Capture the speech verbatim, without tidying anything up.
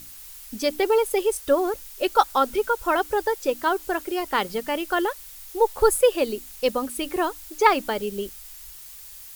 ଯେତେବେଳେ ସେହି ଷ୍ଟୋର୍ ଏକ ଅଧିକ ଫଳପ୍ରଦ ଚେକ୍ଆଉଟ୍ ପ୍ରକ୍ରିୟା କାର୍ଯ୍ୟକାରୀ କଲା, ମୁଁ ଖୁସି ହେଲି ଏବଂ ଶୀଘ୍ର ଯାଇପାରିଲି।